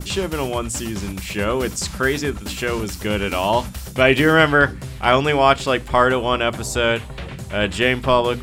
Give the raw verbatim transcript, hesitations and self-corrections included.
Should have been a one-season show. It's crazy that the show was good at all. But I do remember I only watched like part of one episode. Uh, Jane Public